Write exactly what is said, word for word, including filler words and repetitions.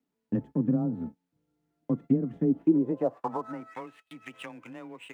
Lecz od razu, od pierwszej chwili życia swobodnej Polski wyciągnęło się